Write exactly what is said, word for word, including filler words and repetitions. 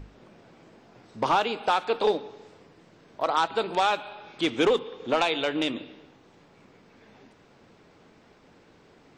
बाहरी ताकतों और आतंकवाद के विरुद्ध लड़ाई लड़ने में